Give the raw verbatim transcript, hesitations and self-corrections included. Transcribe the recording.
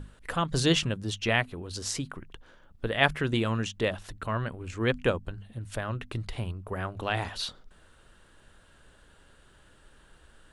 The composition of this jacket was a secret, but after the owner's death, the garment was ripped open and found to contain ground glass.